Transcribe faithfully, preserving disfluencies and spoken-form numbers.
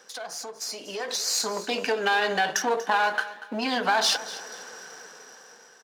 Assoziiert zum regionalen Naturpark Mielwasch.